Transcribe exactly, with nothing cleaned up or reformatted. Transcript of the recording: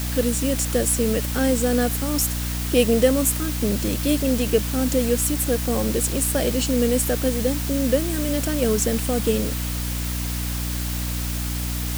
kritisiert, dass sie mit eiserner Faust gegen Demonstranten, die gegen die geplante Justizreform des israelischen Ministerpräsidenten Benjamin Netanyahu sind, vorgehen.